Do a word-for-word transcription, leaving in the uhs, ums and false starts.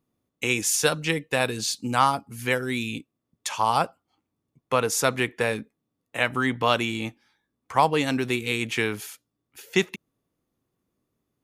a subject that is not very taught, but a subject that everybody probably under the age of fifty